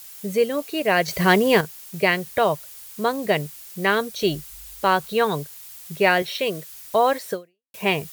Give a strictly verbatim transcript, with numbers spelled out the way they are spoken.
जिलों की राजधानियाँ गैंगटॉक, मंगन, नामची, पाक्यॉन्ग, ग्यालशिंग और सोरेंग हैं।